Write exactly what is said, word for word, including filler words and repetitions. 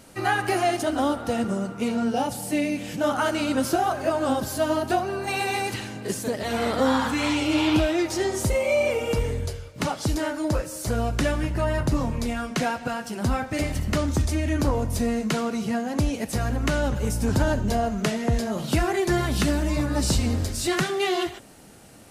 나게 해줘 너 때문인 lovesick 너 아니면 소용없어 don't need It's the L O V emergency 확신하고 있어 병일 거야 분명 가빠지는 heartbeat 멈추지를 못해 너를 향한 이 애타는 마음 It's too hot now man 열이 나 열이 올라 심장에